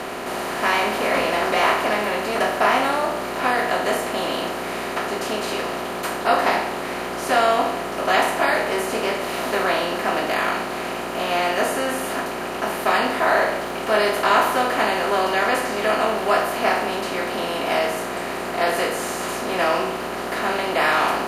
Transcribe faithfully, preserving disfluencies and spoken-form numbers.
Hi, I'm Carrie and I'm back and I'm going to do the final part of this painting to teach you. Okay, so the last part is to get the rain coming down. And this is a fun part, but it's also kind of a little nervous because you don't know what's happening to your painting as, as it's, you know, coming down.